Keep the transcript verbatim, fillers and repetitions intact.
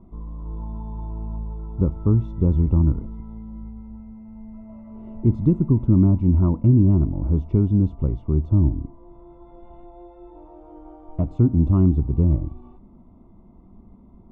The first desert on Earth. It's difficult to imagine how any animal has chosen this place for its home. At certain times of the day,